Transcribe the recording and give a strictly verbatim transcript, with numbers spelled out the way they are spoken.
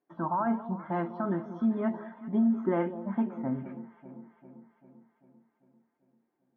Ce restaurant est une création de Signe Winslev Eriksson.